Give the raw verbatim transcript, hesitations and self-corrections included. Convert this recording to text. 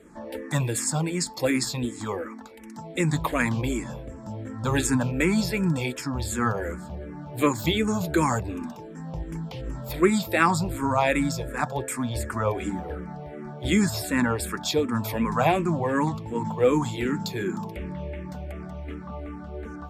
In the sunniest place in Europe, in the Crimea, there is an amazing nature reserve, Vavilov Garden. three thousand varieties of apple trees grow here. Youth centers for children from around the world will grow here too.